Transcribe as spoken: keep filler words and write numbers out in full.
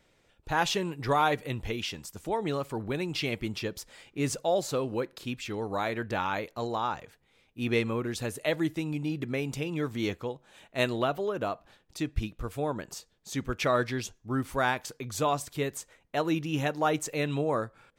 Passion, drive, and patience. The formula for winning championships is also what keeps your ride or die alive. eBay Motors has everything you need to maintain your vehicle and level it up to peak performance. Superchargers, roof racks, exhaust kits, L E D headlights, and more.